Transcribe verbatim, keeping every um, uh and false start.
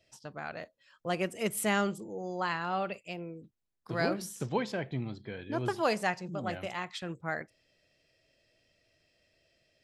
about it. Like it's it sounds loud and gross. The voice, the voice acting was good. Not it was, the voice acting, but like yeah. the action part.